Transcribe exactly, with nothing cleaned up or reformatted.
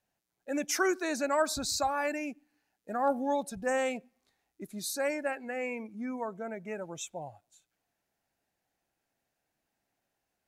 And the truth is, in our society, in our world today, if you say that name, you are going to get a response.